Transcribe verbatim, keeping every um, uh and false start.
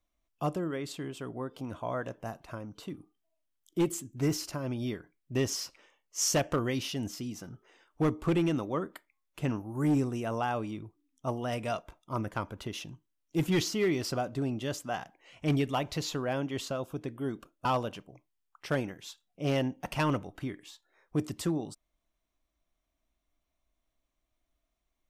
Other racers are working hard at that time too. It's this time of year, this separation season, where putting in the work can really allow you a leg up on the competition. If you're serious about doing just that, and you'd like to surround yourself with a group of knowledgeable trainers and accountable peers with the tools